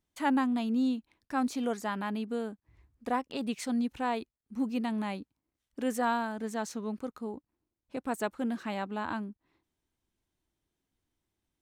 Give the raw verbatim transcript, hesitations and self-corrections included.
बिथा नांनायनि काउनसिलर जानानैबो ड्राग एडिकसननिफ्राय भुगिनांनाय रोजा रोजा सुबुंफोरखौ हेफाजाब होनो हायाब्ला आं